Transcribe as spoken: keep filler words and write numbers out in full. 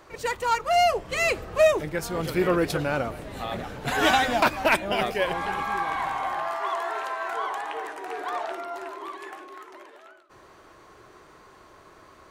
Checked on, woo! Yay! Woo! And guess who owns Viva Rachel Maddow? Um, yeah, I know. Okay.